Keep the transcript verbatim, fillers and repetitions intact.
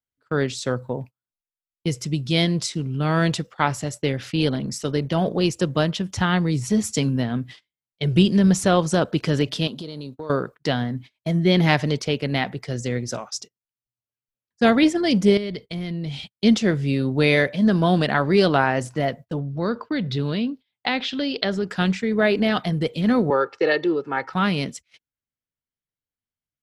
Courage Circle is to begin to learn to process their feelings so they don't waste a bunch of time resisting them and beating themselves up because they can't get any work done and then having to take a nap because they're exhausted. So I recently did an interview where in the moment I realized that the work we're doing actually as a country right now and the inner work that I do with my clients